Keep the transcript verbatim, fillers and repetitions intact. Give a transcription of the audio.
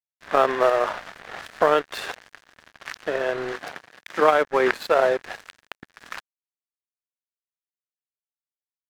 on the front and driveway side.